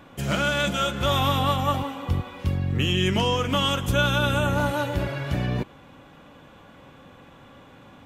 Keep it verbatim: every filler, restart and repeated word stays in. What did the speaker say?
Mi mornarte